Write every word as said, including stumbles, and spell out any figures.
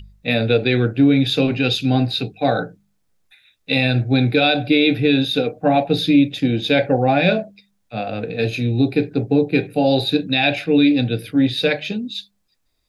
and uh, they were doing so just months apart. And when God gave his uh, prophecy to Zechariah, uh, as you look at the book, it falls naturally into three sections.